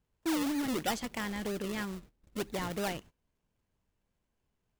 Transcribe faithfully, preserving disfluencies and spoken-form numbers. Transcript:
นี่มันหยุดราชการนะรู้หรือยังหยุดยาวด้วย